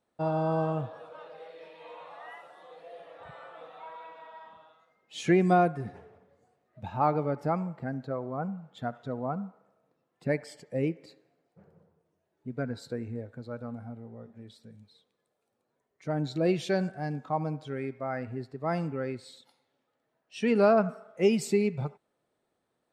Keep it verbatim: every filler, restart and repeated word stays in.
Srimad Bhagavatam, Canto one, Chapter one, Text eight. You better stay here because I don't know how to work these things. Translation and commentary by His Divine Grace, Srila A C Bhakti